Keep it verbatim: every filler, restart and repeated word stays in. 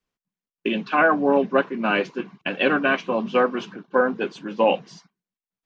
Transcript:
The entire world recognized it, and international observers confirmed its results.